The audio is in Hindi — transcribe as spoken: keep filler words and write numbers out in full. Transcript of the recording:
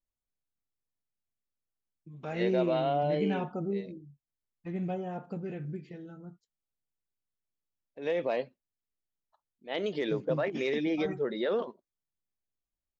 भाई देखा लेकिन भाई। आप कभी ए, लेकिन भाई आप कभी रग्बी खेलना मत। ले भाई, मैं नहीं खेलूंगा भाई, मेरे लिए गेम भाई थोड़ी है वो।